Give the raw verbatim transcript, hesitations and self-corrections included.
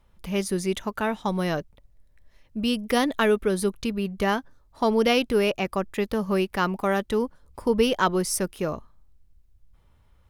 যুঁজি থকাৰ সময়ত বিজ্ঞান আৰু প্ৰযুক্তিবিদ্যা সমুদায়টোৱে একত্ৰিত হৈ কাম কৰাটো খুবেই আৱশ্যকীয়।